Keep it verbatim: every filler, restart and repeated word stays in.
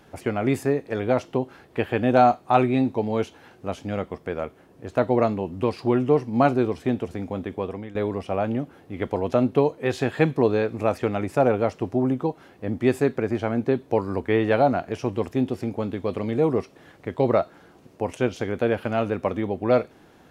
Racionalice el gasto que genera alguien como es la señora Cospedal. Está cobrando dos sueldos, más de doscientos cincuenta y cuatro mil euros al año, y que por lo tanto ese ejemplo de racionalizar el gasto público empiece precisamente por lo que ella gana, esos doscientos cincuenta y cuatro mil euros que cobra por ser secretaria general del Partido Popular.